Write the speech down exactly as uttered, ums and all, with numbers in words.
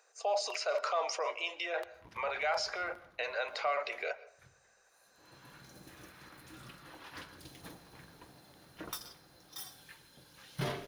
Fossils have come from India, Madagascar, and Antarctica.